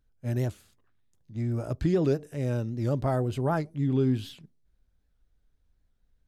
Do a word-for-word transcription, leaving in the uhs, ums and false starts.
And if you appealed it and the umpire was right, you lose